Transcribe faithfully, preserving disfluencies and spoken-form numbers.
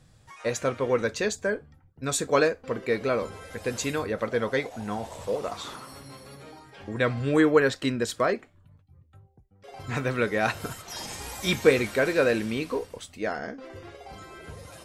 Star Power de Chester. No sé cuál es, porque claro, está en chino y aparte no caigo. No jodas. Una muy buena skin de Spike. La desbloqueada. Hipercarga del Mico. Hostia, eh.